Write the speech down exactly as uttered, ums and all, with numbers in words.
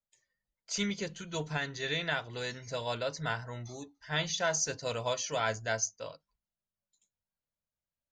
تیمی که تو دو پنجره نقل و انتقالات محروم بود، پنج تا از ستاره‌هاش رو از دست داد.